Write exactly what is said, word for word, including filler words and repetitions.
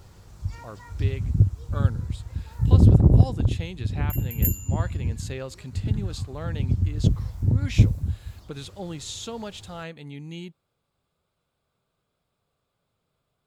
are big earners. Plus, with all the changes happening in marketing and sales, continuous learning is crucial. But there's only so much time, and you need